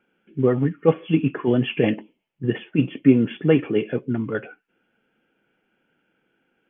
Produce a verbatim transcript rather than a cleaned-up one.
were roughly equal in strength, with the Swedes being slightly outnumbered.